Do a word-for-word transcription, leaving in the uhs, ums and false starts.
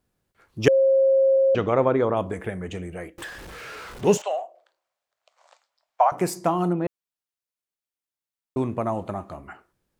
जय गौरवारी और आप देख रहे हैं मेजरली राइट। दोस्तों, पाकिस्तान में पनाह उतना कम है।